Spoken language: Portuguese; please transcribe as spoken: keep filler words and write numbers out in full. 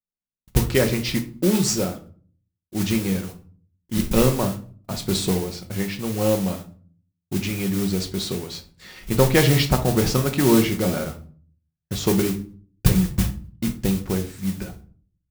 Porque a gente usa o dinheiro e ama as pessoas. A gente não ama o dinheiro e usa as pessoas. Então o que a gente está conversando aqui hoje, galera, é sobre tempo. E tempo é vida.